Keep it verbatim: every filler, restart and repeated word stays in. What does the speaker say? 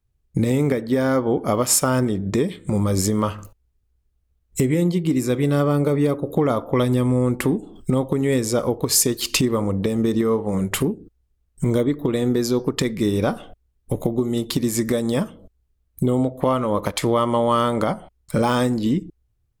naye nga gy'abo abasaanidde mu mazima. Ebyenjigiriza binaabanga bya kukulaakulanya muntu n'okunyweza okussa ekitiibwa mu ddembe ly'obuntu, nga bikulembeza okutegeera, okugumiikiriziganya, n'omukwano wakati w'amawanga, langi,